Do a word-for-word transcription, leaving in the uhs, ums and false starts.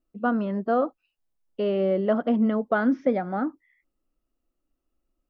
equipamiento, eh, los snow pants se llama.